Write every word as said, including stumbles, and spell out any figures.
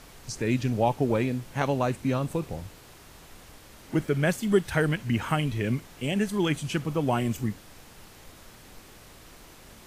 the stage and walk away and have a life beyond football. With the messy retirement behind him and his relationship with the Lions re-